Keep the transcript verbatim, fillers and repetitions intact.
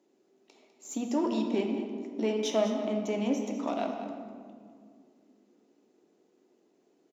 Sito Ipin, Lin Chun, and Dennis Dakota.